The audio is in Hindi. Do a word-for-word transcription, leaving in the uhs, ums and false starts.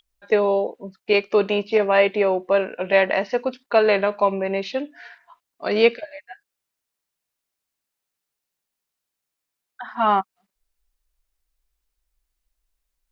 हो केक तो नीचे व्हाइट या ऊपर रेड ऐसे कुछ कर लेना कॉम्बिनेशन। और ये कर लेना। हाँ